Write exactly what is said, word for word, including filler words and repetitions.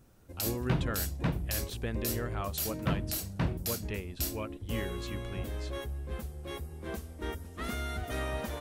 I will return, and spend in your house what nights, what days, what years you please.